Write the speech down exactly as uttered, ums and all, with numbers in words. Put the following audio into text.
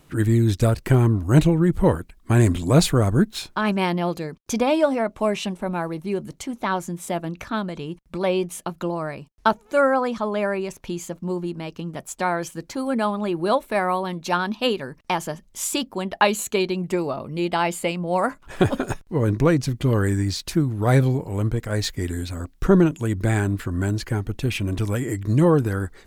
Reviews dot com Rental Report. My name's Les Roberts. I'm Ann Elder. Today you'll hear a portion from our review of the two thousand seven comedy Blades of Glory, a thoroughly hilarious piece of movie-making that stars the two and only Will Ferrell and Jon Heder as a sequined ice-skating duo. Need I say more? Well, in Blades of Glory, these two rival Olympic ice skaters are permanently banned from men's competition until they ignore their